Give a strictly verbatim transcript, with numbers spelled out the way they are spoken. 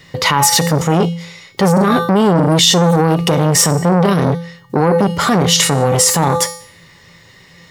a task to complete, does not mean we should avoid getting something done or be punished for what is felt.